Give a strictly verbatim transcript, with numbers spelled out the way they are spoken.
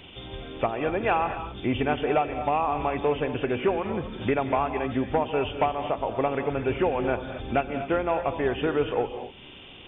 Sa ayon na niya, isinasailalim pa ang mga ito sa investigasyon bilang bahagi ng due process para sa kaukulang rekomendasyon ng Internal Affairs Service o